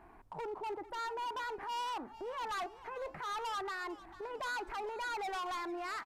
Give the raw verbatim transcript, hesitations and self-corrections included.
คุณควรจะจ้างแม่บ้านเพิ่มนี่อะไรให้ลูกค้ารอนานไม่ได้ใช้ไม่ได้เลยโรงแรมเนี้ย